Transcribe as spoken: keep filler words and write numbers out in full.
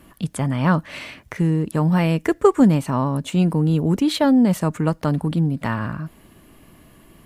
있잖아요. 그 영화의 끝부분에서 주인공이 오디션에서 불렀던 곡입니다.